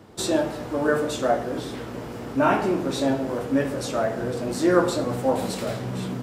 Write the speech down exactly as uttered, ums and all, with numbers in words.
percent were rear-foot strikers, nineteen percent were mid-foot strikers, and zero percent were forefoot strikers.